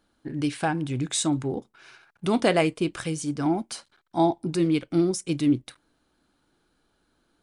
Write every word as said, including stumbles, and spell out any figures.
des femmes du Luxembourg, dont elle a été présidente en deux mille onze et deux mille douze.